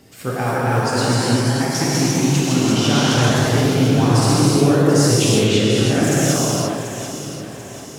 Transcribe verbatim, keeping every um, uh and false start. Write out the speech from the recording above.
For Outhouse to execute each one of the shots that he wants to, or the situation presents itself.